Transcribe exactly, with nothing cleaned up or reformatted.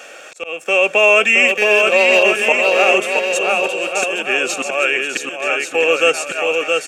Of the body did all fall out, fall out, it is like, like for the, for the